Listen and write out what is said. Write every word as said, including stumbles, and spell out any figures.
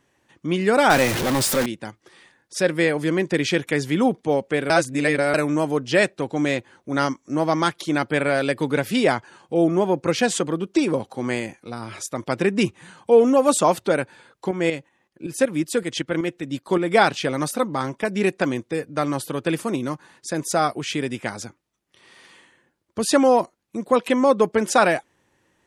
migliorare la nostra vita. Serve ovviamente ricerca e sviluppo per sviluppare un nuovo oggetto come una nuova macchina per l'ecografia o un nuovo processo produttivo come la stampa tre D o un nuovo software come il servizio che ci permette di collegarci alla nostra banca direttamente dal nostro telefonino senza uscire di casa. Possiamo in qualche modo pensare